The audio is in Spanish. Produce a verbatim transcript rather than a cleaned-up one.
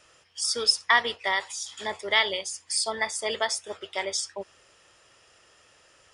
Sus hábitats naturales son las selvas tropicales húmedas.